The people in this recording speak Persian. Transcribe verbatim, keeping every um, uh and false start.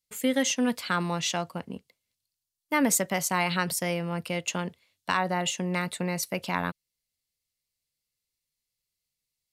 رفیقشون رو تماشا کنین. نه مثل پسر همسایه ما که چون برادرشون نتونست فکر کردم